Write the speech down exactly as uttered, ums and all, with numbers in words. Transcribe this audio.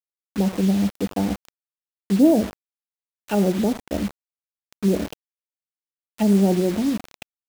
Makedonski thought, good, I was Boston. Good, I'm glad you're back.